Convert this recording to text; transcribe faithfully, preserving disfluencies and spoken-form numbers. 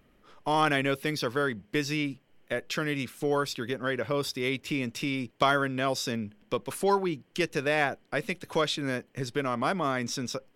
on. I know things are very busy at Trinity Forest. You're getting ready to host the A T and T Byron Nelson. But before we get to that, I think the question that has been on my mind since